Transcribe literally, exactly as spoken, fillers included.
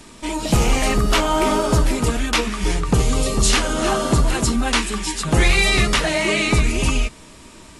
예뻐 그녀를 보면 미쳐 하지만 이젠 지쳐